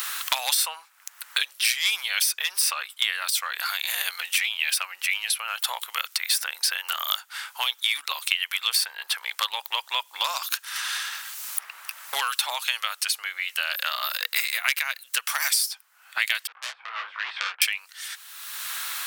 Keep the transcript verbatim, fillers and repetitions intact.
awesome, a genius insight. Yeah, that's right. I am a genius. I'm a genius when I talk about these things. And uh, aren't you lucky to be listening to me? But look, look, look, look. We're talking about this movie that uh, I got depressed. I got depressed when I was researching